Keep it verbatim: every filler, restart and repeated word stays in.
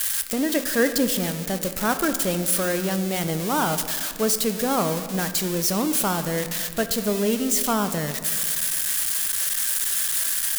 Then it occurred to him that the proper thing for a young man in love was to go, not to his own father, but to the lady's father.